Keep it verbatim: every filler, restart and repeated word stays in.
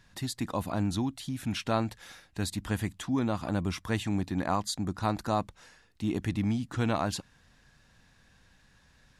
Statistik auf einen so tiefen Stand, dass die Präfektur nach einer Besprechung mit den Ärzten bekannt gab, die Epidemie könne als